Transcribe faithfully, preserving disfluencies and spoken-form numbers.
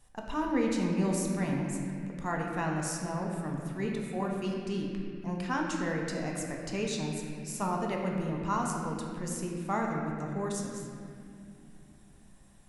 Upon reaching Mule Springs, the party found the snow from three to four feet deep, and contrary to expectations, saw that it would be impossible to proceed farther with the horses.